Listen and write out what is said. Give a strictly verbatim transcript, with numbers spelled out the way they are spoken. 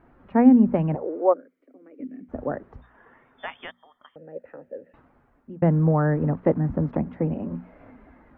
Try anything, and it worked. Oh my goodness, it worked. My passive, even more, you know, fitness and strength training.